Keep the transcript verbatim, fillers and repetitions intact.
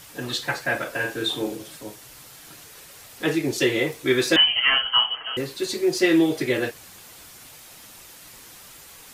and just cascade back down to the small waterfall. As you can see here, we've assembled, just so you can see them all together.